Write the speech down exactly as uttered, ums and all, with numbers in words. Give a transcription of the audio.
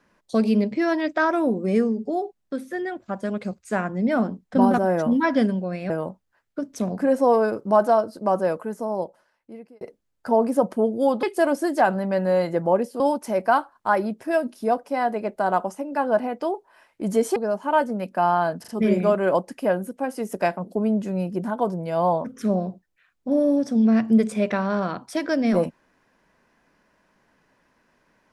거기 있는 표현을 따로 외우고 또 쓰는 과정을 겪지 않으면 금방 맞아요. 정말 되는 거예요. 그렇죠? 그래서 맞아 맞아요. 그래서 이렇게 거기서 보고 실제로 쓰지 않으면은 이제 머릿속으로 제가 '아 이 표현 기억해야 되겠다.'라고 생각을 해도 이제 시에서 사라지니까 저도 네. 이거를 '어떻게 연습할 수 있을까?' 약간 고민 중이긴 하거든요. 그렇죠. 어, 정말 근데 제가 최근에 어, 네.